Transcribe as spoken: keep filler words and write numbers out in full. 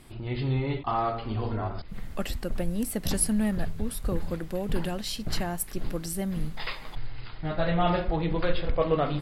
knižny a knihovna. Od topení se přesunujeme úzkou chodbou do další části podzemí. No tady máme pohybové čerpadlo na výpočet.